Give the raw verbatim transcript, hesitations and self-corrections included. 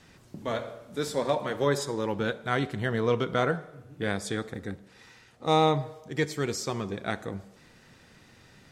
But this will help my voice a little bit. Now you can hear me a little bit better? Yeah, see, okay, good. Um, it gets rid of some of the echo.